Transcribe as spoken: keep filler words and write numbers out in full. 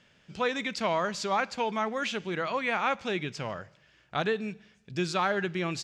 play the guitar, so I told my worship leader, oh yeah, I play guitar. I didn't desire to be on